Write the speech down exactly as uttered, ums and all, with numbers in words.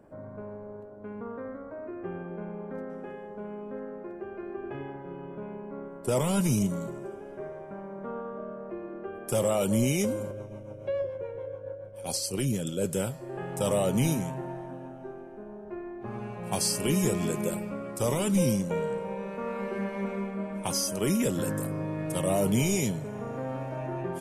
ترانيم ترانيم حصريا لدى ترانيم حصريا لدى ترانيم حصريا لدى ترانيم